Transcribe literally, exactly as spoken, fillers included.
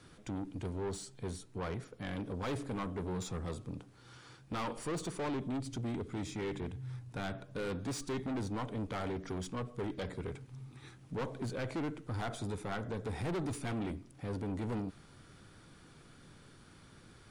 to divorce his wife, and a wife cannot divorce her husband. Now, first of all, it needs to be appreciated that uh, this statement is not entirely true. It's not very accurate. What is accurate, perhaps, is the fact that the head of the family has been given